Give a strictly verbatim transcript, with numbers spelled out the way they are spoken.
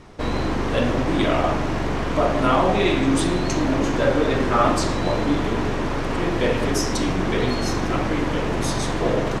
than who we are, but now we are using tools that will enhance what we do. It benefits the team, it benefits the country, it benefits the sport.